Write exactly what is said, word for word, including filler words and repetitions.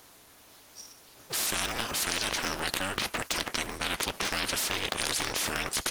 Filing a FOIA record, protecting medical privacy as insurance